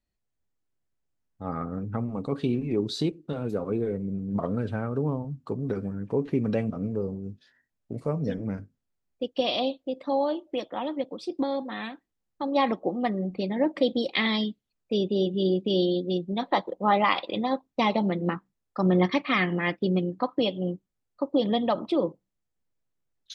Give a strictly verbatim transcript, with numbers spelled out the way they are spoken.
Ờ, không mà có khi ví dụ ship ờ, gọi rồi mình bận rồi sao đúng không, cũng được mà, có khi mình đang bận rồi cũng khó nhận mà. Thì kệ, thì thôi, việc đó là việc của shipper mà. Không giao được của mình thì nó rất ca pê i, thì thì thì thì thì nó phải quay lại để nó giao cho mình mà. Còn mình là khách hàng mà, thì mình có quyền có quyền linh động chứ.